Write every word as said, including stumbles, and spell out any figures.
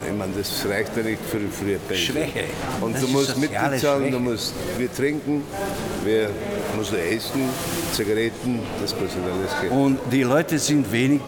Ich meine, das reicht ja nicht für, für ihr Pech. Schwäche. Und das du musst Mitglied sagen, du musst, wir trinken, wir müssen essen, Zigaretten, das kostet alles Geld. Und die Leute sind wenig